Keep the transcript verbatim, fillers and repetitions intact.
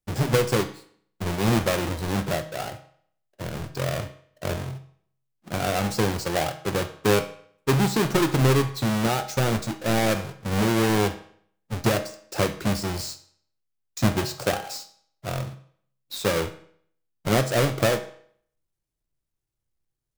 they'll take anybody who's an impact guy. And, uh, and I'm saying this a lot, but they, they do seem pretty committed to not trying to add more depth type pieces to this class. Um, so, and that's, I think, part,